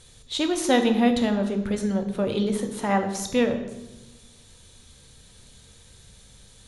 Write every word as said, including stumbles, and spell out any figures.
She was serving her term of imprisonment for illicit sale of spirits.